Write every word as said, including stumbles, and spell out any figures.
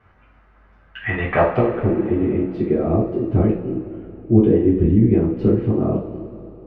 Eine Gattung kann eine einzige Art enthalten oder eine beliebige Anzahl von Arten.